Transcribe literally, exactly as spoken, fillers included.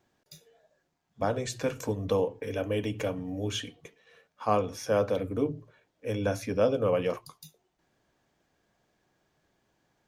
Bannister fundó el American Music Hall Theatre Group en la ciudad de Nueva York.